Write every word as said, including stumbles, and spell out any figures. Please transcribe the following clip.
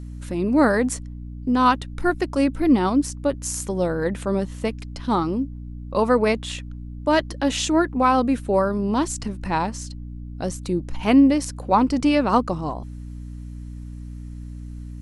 profane words, not perfectly pronounced but slurred from a thick tongue, over which, but a short while before, must have passed a stupendous quantity of alcohol.